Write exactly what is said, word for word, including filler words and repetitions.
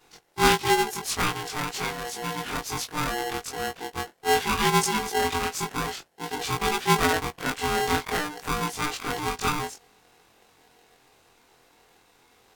liking and subscribing to our channels really helps us grow and reach more people. If you'd like to see us work and support, you can check out a few better at patreon dot com forward slash audio demos.